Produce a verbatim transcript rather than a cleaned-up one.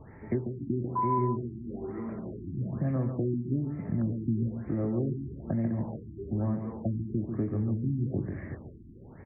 Channel pages may be slower and I don't want to click on the video.